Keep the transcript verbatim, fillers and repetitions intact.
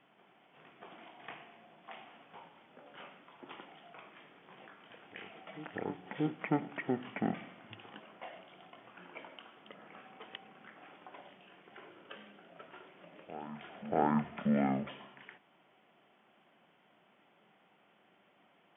I blue.